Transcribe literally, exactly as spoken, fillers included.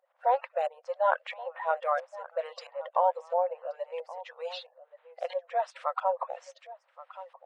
Frank Benny did not dream how Doris had meditated all the morning on the new situation, and had dressed for conquest.